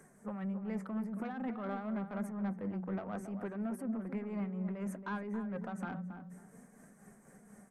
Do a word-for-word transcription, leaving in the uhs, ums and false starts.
como en inglés, como si fuera a recordar una frase de una película o así, pero no sé por qué viene en inglés, a veces me pasa.